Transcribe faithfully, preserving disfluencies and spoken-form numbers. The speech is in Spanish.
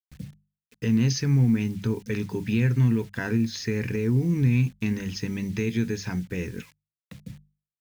En ese momento el gobierno local se reúne en el cementerio de San Pedro.